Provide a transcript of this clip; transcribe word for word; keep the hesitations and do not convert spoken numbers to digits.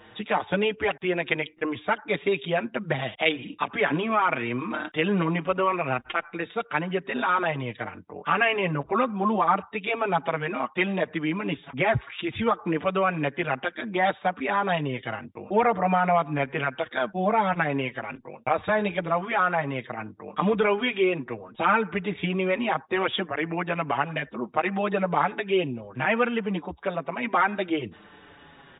ටික අසනීපයක් තියෙන කෙනෙක්ට මිසක් එසේ කියන්න බෑ. ඇයි? අපි අනිවාර්යයෙන්ම තෙල් නොනිපදවන රටක් ලෙස ඛනිජ තෙල් ආනයනය කරන්න ඕන. ආනයනය නොකළොත් මුළු ආර්ථිකයම නතර වෙනවා තෙල් නැතිවීම නිසා. ගෑස් කිසිවක් නිපදවන්නේ නැති රටක ගෑස් අපි ආනයනය කරන්න ඕන. පෝර ප්‍රමාණවත් නැති රටක පෝර ආනයනය කරන්න ඕන. රසායනික ද්‍රව්‍ය ආනයනය කරන්න ඕන. අමුද්‍රව්‍ය ගේන්න ඕන. සාල් පිටි සීනි වැනි අත්‍යවශ්‍ය පරිභෝජන භාණ්ඩ ඇතුළු පරිභෝජන භාණ්ඩ ගේන්න ඕන. නයිවර් ලිපි නිකුත් කළා තමයි භාණ්ඩ ගේන්නේ.